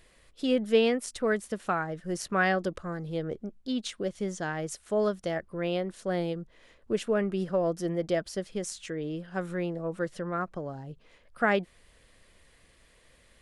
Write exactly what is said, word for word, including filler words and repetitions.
He advanced towards the five, who smiled upon him, each with his eyes full of that grand flame which one beholds in the depths of history hovering over Thermopylae, cried,